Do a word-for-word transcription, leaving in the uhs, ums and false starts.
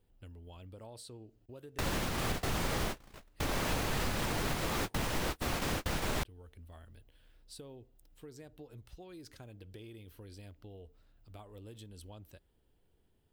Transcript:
number one, but also what did they to work environment. So, for example, employees kind of debating, for example, about religion is one thing.